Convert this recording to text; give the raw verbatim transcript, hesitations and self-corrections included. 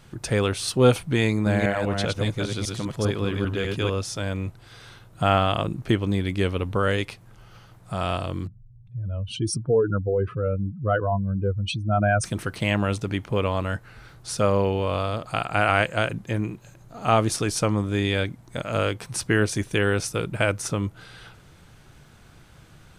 Taylor Swift being there, yeah, which I think is just completely ridiculous, and uh, people need to give it a break. Um, you know, she's supporting her boyfriend, right, wrong, or indifferent. She's not asking for cameras to be put on her. So, uh, I, I, I, and obviously some of the uh, uh, conspiracy theorists that had some